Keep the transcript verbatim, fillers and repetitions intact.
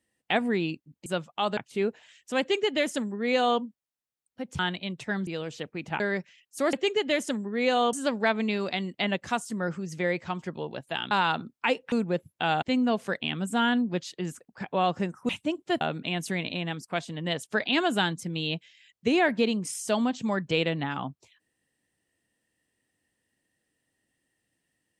every of other too. So I think that there's some real potential in terms of dealership we talk. Source, I think that there's some real, this is a revenue and, and a customer who's very comfortable with them. Um, I food with a uh, thing though for Amazon, which is, well, conclude, I think that um, answering A and M's question in this, for Amazon to me, they are getting so much more data now.